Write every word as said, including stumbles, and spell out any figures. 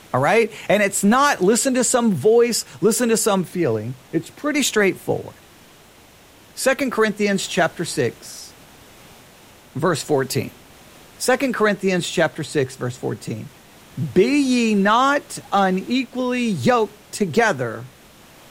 All right? And it's not listen to some voice, listen to some feeling. It's pretty straightforward. Second Corinthians chapter six, verse fourteen. Second Corinthians chapter six, verse fourteen. Be ye not unequally yoked together